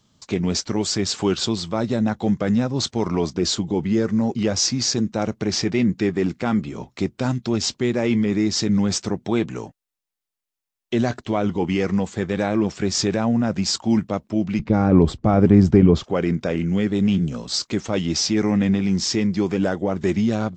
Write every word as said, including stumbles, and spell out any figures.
Que nuestros esfuerzos vayan acompañados por los de su gobierno y así sentar precedente del cambio que tanto espera y merece nuestro pueblo. El actual gobierno federal ofrecerá una disculpa pública a los padres de los cuarenta y nueve niños que fallecieron en el incendio de la guardería